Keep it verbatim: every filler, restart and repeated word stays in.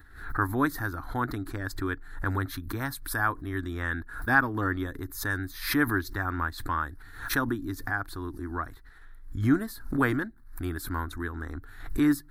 Her voice has a haunting cast to it, and when she gasps out near the end, that'll learn you, it sends shivers down my spine. Shelby is absolutely right. Eunice Wayman, Nina Simone's real name, is